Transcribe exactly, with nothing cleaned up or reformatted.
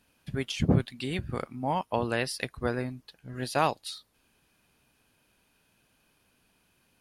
which would give more or less equivalent results.